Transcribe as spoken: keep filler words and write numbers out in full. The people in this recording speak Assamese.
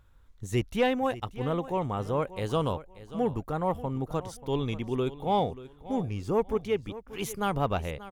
যেতিয়াই মই আপোনালোকৰ মাজৰ এজনক মোৰ দোকানৰ সন্মুখত ষ্টল নিদিবলৈ কওঁ মোৰ নিজৰ প্ৰতিয়েই বিতৃষ্ণাৰ ভাৱ আহে।